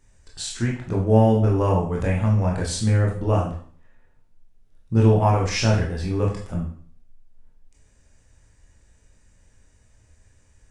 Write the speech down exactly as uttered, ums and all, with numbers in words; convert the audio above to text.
streaked the wall below where they hung like a smear of blood. Little Otto shuddered as he looked at them.